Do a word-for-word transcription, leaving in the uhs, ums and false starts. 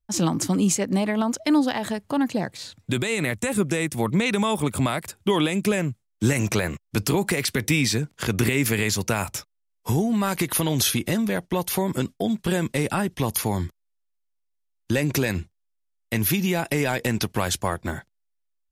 Land van I Z Nederland en onze eigen Connor Klerks. De B N R Tech Update wordt mede mogelijk gemaakt door Lenklen. Lenklen. Betrokken expertise, gedreven resultaat. Hoe maak ik van ons VMware-platform een on-prem A I-platform? Lenklen. NVIDIA A I Enterprise Partner.